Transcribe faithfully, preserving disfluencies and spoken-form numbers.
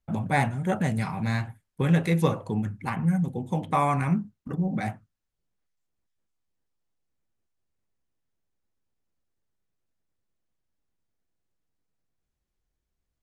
bóng bàn nó rất là nhỏ mà, với lại cái vợt của mình đánh nó, nó cũng không to lắm đúng không bạn?